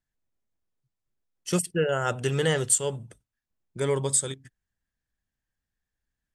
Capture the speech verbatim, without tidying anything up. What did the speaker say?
شفت عبد المنعم اتصاب، جاله رباط صليبي.